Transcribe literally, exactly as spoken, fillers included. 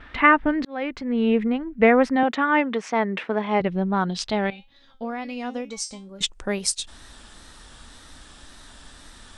It happened late in the evening. There was no time to send for the head of the monastery or any other distinguished priest.